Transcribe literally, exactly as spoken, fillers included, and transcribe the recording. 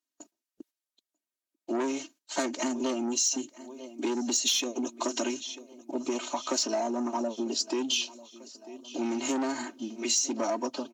وفجأة نلاقي ميسي بيلبس الشال القطري وبيرفع كأس العالم على الستيج، ومن هنا ميسي بقى بطل